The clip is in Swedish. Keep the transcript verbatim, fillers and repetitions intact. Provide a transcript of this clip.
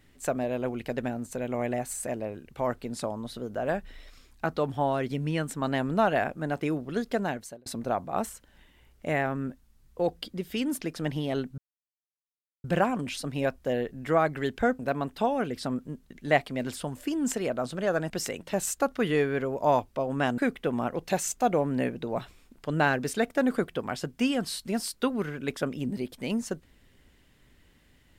eller olika demenser eller A L S eller Parkinson och så vidare. Att de har gemensamma nämnare, men att det är olika nervceller som drabbas. Um, och det finns liksom en hel bransch som heter drug repurposing, där man tar liksom läkemedel som finns redan, som redan är precis testat på djur och apa och människosjukdomar och testar dem nu då på närbesläktade sjukdomar. Så det är en, det är en stor liksom inriktning. Så